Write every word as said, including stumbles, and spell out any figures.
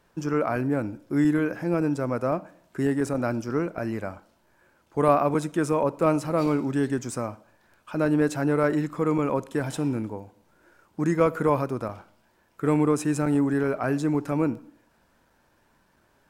줄을 알면 의를 행하는 자마다 그에게서 난 줄을 알리라. 보라, 아버지께서 어떠한 사랑을 우리에게 주사 하나님의 자녀라 일컬음을 얻게 하셨는고. 우리가 그러하도다. 그러므로 세상이 우리를 알지 못함은